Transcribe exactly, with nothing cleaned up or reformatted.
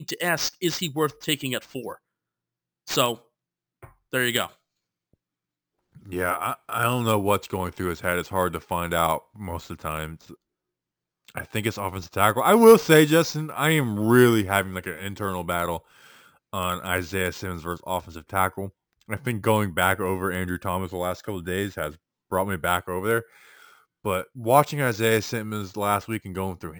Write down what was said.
to ask, is he worth taking at four? So there you go. Yeah, I, I don't know what's going through his head. It's hard to find out most of the time. It's, I think it's offensive tackle. I will say, Justin, I am really having like an internal battle on Isaiah Simmons versus offensive tackle. I think going back over Andrew Thomas the last couple of days has brought me back over there. But watching Isaiah Simmons last week and going through